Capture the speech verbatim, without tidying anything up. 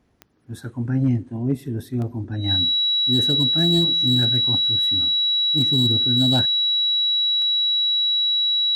Los acompañé en todo eso y los sigo acompañando. Y los acompaño en la reconstrucción. Es duro, pero no baja.